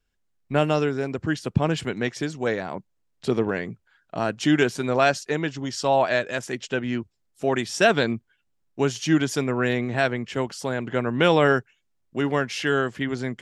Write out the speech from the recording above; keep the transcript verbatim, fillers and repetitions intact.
none other than the Priest of Punishment makes his way out to the ring. Uh, Judas, in the last image we saw at S H W forty-seven, was Judas in the ring having choke slammed Gunnar Miller. We weren't sure if he was in